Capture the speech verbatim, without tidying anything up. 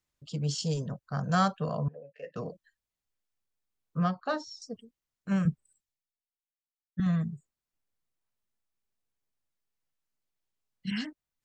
厳しいのかなとは思うけど、任せる。うん、うん。